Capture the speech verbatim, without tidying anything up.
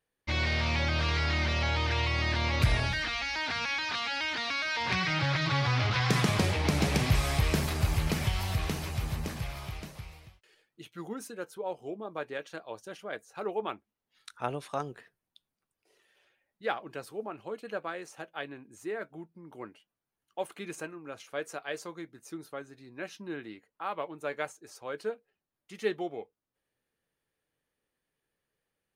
Ich begrüße dazu auch Roman Baderce aus der Schweiz. Hallo Roman. Hallo Frank. Ja, und dass Roman heute dabei ist, hat einen sehr guten Grund. Oft geht es dann um das Schweizer Eishockey bzw. die National League. Aber unser Gast ist heute D J Bobo.